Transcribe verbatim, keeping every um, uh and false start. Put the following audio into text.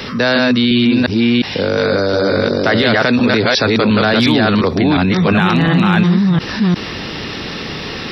dan di uh, tajakan oleh satu Melayu yang berkenaan penangan